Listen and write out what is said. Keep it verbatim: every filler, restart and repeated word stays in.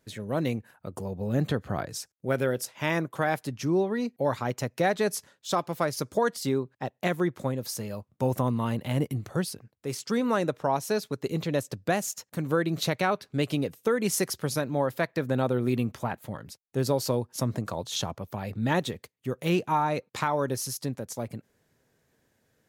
because you're running a global enterprise. Whether it's handcrafted jewelry or high-tech gadgets, Shopify supports you at every point of sale, both online and in person. They streamline the process with the internet's best converting checkout, making it thirty-six percent more effective than other leading platforms. There's also something called Shopify Magic, your A I-powered assistant that's like an